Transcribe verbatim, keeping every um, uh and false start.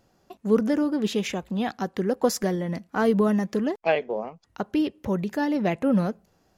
වෘද්ධ රෝග විශේෂඥ අතුල කොස්ගල්ලන. ආයුබෝවන් අතුල. ආයුබෝවන්. අපි පොඩි කාලේ වැටුනොත්